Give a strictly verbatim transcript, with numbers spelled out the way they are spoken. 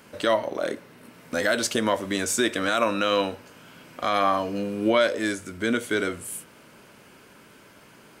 Like y'all, like, like I just came off of being sick. I mean, I don't know uh, what is the benefit of